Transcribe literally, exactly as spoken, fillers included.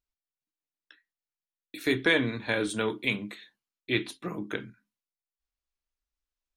If a pen has no ink, it's broken.